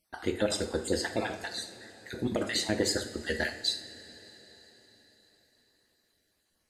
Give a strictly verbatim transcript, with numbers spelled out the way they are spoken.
articles de cotxes separats que comparteixen aquestes propietats.